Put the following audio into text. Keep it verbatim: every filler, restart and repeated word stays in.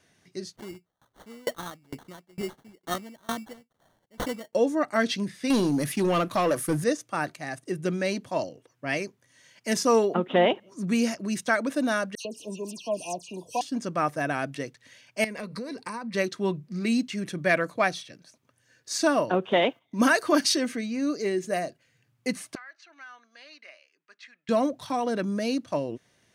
is to object, not the history of an object. So the overarching theme, if you want to call it, for this podcast is the maypole, right? And so okay. we we start with an object and then we start asking questions about that object. And a good object will lead you to better questions. So okay. my question for you is that it starts around May Day, but you don't call it a maypole.